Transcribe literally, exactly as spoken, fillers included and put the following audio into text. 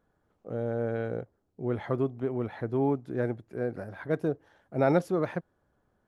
آه، والحدود ب- والحدود يعني بت... الحاجات. انا عن نفسي ما بحب